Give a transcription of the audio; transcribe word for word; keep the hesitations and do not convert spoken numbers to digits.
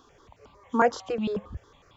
матч тиви